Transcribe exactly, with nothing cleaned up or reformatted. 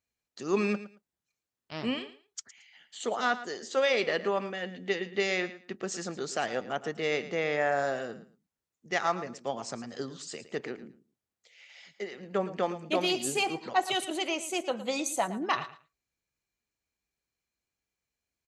dum. Mm. Så att så är det. De, det, det, det är precis som du säger, att det, det, det används bara som en ursäkt. De, de, de, de det är ett sätt, alltså jag skulle säga det är ett sätt att visa makt.